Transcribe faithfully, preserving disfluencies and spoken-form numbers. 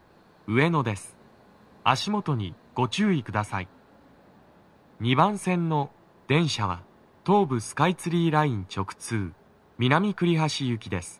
上野です。足元にご注意ください。にばん線の電車は東武スカイツリーライン直通南栗橋行きです。